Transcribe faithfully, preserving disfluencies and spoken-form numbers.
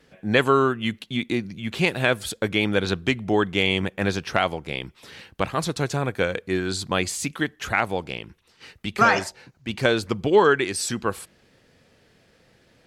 Never you you you can't have a game that is a big board game and is a travel game, but Hansa Teutonica is my secret travel game because right. because the board is super.